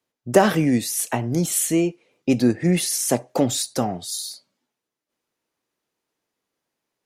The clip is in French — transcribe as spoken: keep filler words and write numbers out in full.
Darius à Nicée et de Huss à Constance.